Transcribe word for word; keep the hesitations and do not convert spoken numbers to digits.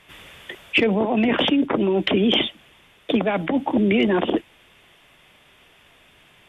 Je vous remercie pour mon fils qui va beaucoup mieux dans ce...